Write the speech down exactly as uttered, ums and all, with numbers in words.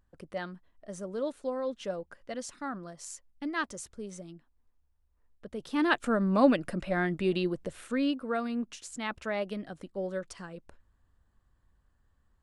Look at them as a little floral joke that is harmless and not displeasing. But they cannot for a moment compare in beauty with the free-growing snapdragon of the older type.